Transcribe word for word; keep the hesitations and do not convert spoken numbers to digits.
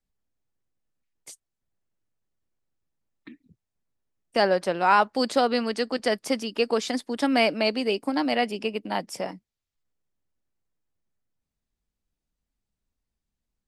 चलो चलो, आप पूछो अभी मुझे कुछ अच्छे जीके क्वेश्चंस पूछो, मैं मैं भी देखूं ना मेरा जीके कितना अच्छा है।